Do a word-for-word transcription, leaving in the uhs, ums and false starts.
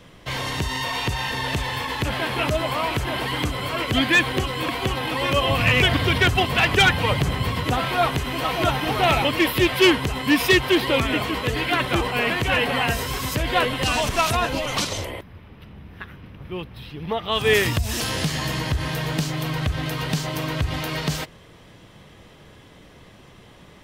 Me défonce, me défonce, me défonce ta gueule, quoi. T'as peur, t'as peur, c'est ça, là. Quand tu te situes, il se situe, je te le dis. Dégage, dégage, dégage, tu commences ta rage. L'autre, j'ai maravé.